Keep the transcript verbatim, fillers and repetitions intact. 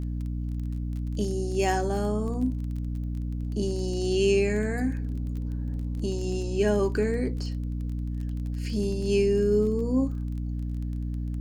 yellow, year, yogurt, few,